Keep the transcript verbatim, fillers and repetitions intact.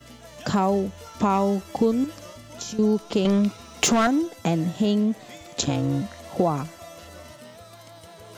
Kuo Pao Kun, Chew Kheng Chuan, and Heng Cheng Hua.